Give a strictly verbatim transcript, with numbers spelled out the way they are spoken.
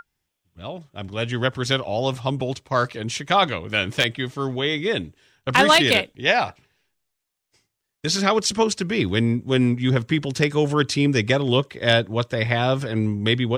Well, I'm glad you represent all of Humboldt Park and Chicago, then. Thank you for weighing in. Appreciate I like it. it. Yeah. This is how it's supposed to be. When when you have people take over a team, they get a look at what they have and maybe what